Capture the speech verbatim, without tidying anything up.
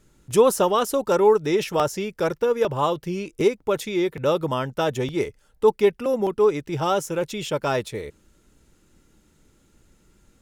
જો સવાસો કરોડ દેશવાસી કર્તવ્યભાવથી એક પછી એક ડગ માંડતા જઈએ તો કેટલો મોટો ઇતિહાસ રચી શકાય છે.